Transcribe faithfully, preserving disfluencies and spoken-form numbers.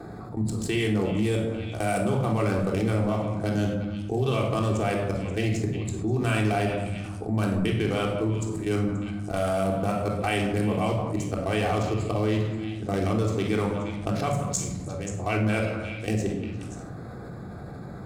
um zu sehen, ob wir äh, noch einmal eine Verlängerung machen können oder auf der anderen Seite wenigste Prozeduren einleiten, um einen Wettbewerb durchzuführen. Äh, dabei, wenn man baut, ist der freie Ausschuss da ist, die neue Landesregierung, dann schafft man es nicht. Vor allem, wenn sie